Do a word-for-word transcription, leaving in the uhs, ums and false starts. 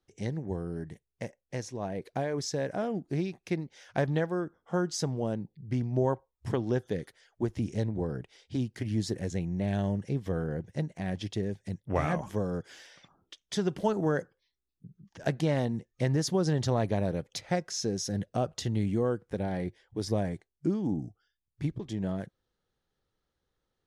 N-word as like, I always said, oh, he can, I've never heard someone be more prolific with the N-word. He could use it as a noun, a verb, an adjective, an wow. adverb, to the point where, again, and this wasn't until I got out of Texas and up to New York that I was like, ooh, people do not